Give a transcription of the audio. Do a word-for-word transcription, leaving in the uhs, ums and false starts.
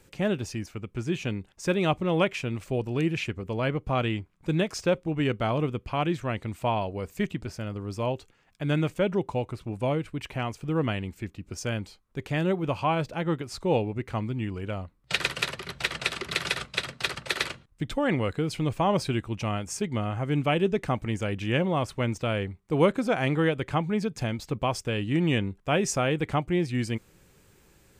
candidacies for the position, setting up an election for the leadership of the Labor Party. The next step will be a ballot of the party's rank and file, worth fifty percent of the result, and then the federal caucus will vote, which counts for the remaining fifty percent. The candidate with the highest aggregate score will become the new leader. Victorian workers from the pharmaceutical giant Sigma have invaded the company's A G M last Wednesday. The workers are angry at the company's attempts to bust their union. They say the company is using